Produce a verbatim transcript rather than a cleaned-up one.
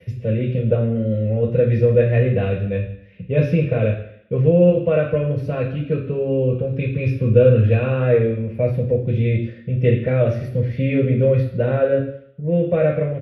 artista ali que me dá um- outra visão da realidade, né? E assim, cara, eu vou parar para almoçar aqui que eu tô, tô um tempinho estudando já, eu faço um pouco de intercalo, assisto um filme, dou uma estudada. Vou parar para